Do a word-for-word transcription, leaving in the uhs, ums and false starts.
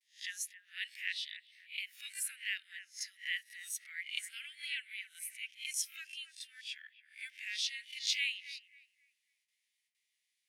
just one passion, and focus on that one until that first part is not only unrealistic, it's fucking torture. Your passion can change.